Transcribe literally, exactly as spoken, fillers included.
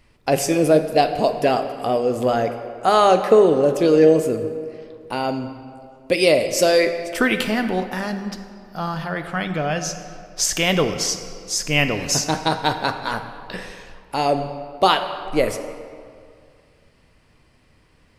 As soon as I, that popped up, I was like, oh, cool, that's really awesome. Um, but yeah, so... Trudy Campbell and uh, Harry Crane, guys, scandalous. Scandalous. um, but, yes.